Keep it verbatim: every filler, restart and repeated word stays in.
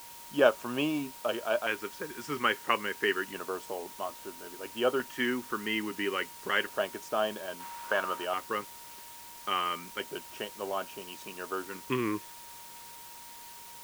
Yeah, for me, like, I, as I've said, this is my probably my favorite Universal Monsters movie. Like, the other two, for me, would be, like, Bride of Frankenstein and Phantom of the Opera. Um, like, the, Ch- the Lon Chaney Senior version. Mm-hmm.